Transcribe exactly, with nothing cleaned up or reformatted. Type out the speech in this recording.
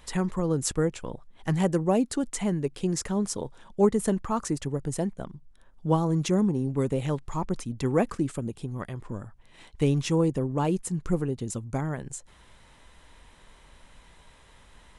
temporal and spiritual, and had the right to attend the king's council or to send proxies to represent them. While in Germany, where they held property directly from the king or emperor, they enjoyed the rights and privileges of barons.